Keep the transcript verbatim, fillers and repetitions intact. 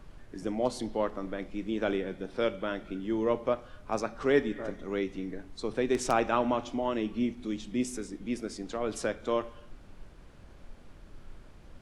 is the most important bank in Italy and the third bank in Europe, has a credit right. rating. So they decide how much money give to each business, business in travel sector.